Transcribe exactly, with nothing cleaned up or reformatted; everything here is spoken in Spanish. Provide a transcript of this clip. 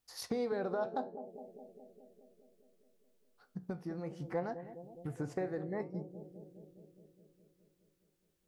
Sí, ¿verdad? Si es mexicana, pues es del México.